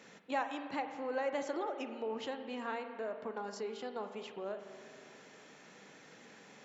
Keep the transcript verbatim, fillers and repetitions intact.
Yeah, impactful. Like there's a lot of emotion behind the pronunciation of each word.